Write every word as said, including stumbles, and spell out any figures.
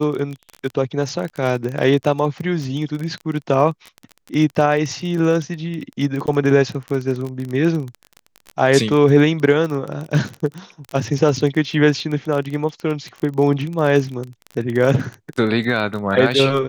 eu, eu tô aqui na sacada. Aí tá mal friozinho, tudo escuro e tal. E tá esse lance de. E como a The Last of Us é zumbi mesmo. Aí Sim. eu tô relembrando a, a sensação que eu tive assistindo o final de Game of Thrones, que foi bom demais, mano. Tá ligado? Tô ligado, mas. Aí deu,